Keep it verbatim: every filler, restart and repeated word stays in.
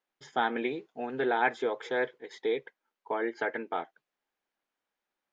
His family owned the large Yorkshire estate called Sutton Park.